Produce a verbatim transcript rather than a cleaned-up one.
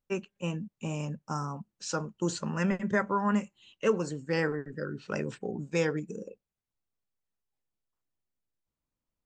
and and um some threw some lemon pepper on it. It was very, very flavorful, very good.